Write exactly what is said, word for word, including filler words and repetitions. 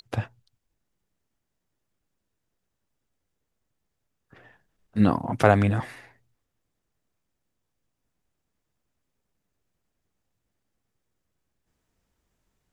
No, para mí no.